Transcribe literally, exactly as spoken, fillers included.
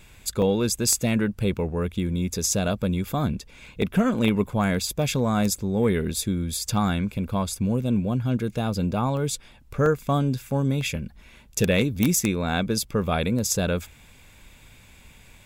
Skoll is the standard paperwork you need to set up a new fund. It currently requires specialized lawyers whose time can cost more than one hundred thousand dollars per fund formation. Today, V C Lab is providing a set of